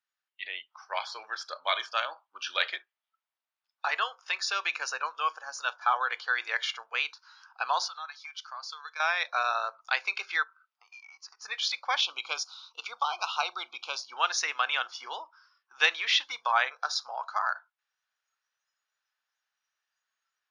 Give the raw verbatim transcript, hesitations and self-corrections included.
in a crossover st- body style? Would you like it? I don't think so, because I don't know if it has enough power to carry the extra weight. I'm also not a huge crossover guy. Uh, I think if you're... It's, it's an interesting question, because if you're buying a hybrid because you want to save money on fuel, then you should be buying a small car.